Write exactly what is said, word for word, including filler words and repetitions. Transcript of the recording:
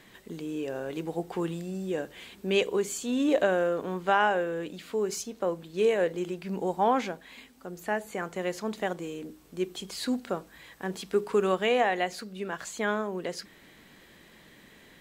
les, euh, les brocolis, euh, mais aussi, euh, on va, euh, il faut aussi pas oublier euh, les légumes oranges. Comme ça, c'est intéressant de faire des, des petites soupes un petit peu colorées, euh, la soupe du martien ou la soupe...